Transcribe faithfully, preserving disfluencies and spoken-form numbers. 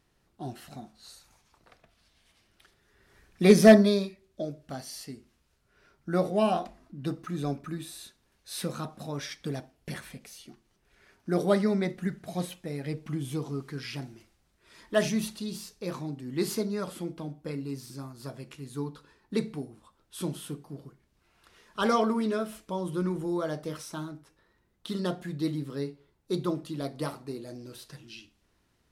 en France. Les années ont passé. Le roi, de plus en plus, se rapproche de la perfection. Le royaume est plus prospère et plus heureux que jamais. La justice est rendue, les seigneurs sont en paix les uns avec les autres, les pauvres sont secourus. Alors Louis neuf pense de nouveau à la Terre Sainte qu'il n'a pu délivrer et dont il a gardé la nostalgie.